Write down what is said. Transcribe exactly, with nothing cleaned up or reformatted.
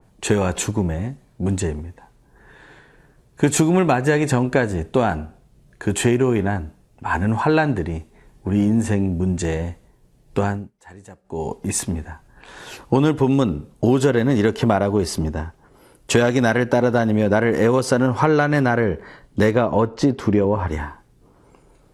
죄와 죽음의 문제입니다. 그 죽음을 맞이하기 전까지 또한 그 죄로 인한 많은 환난들이 우리 인생 문제에 또한 자리 잡고 있습니다. 오늘 본문 오 절에는 이렇게 말하고 있습니다. 죄악이 나를 따라다니며 나를 애워싸는 환난의 날을 내가 어찌 두려워하랴.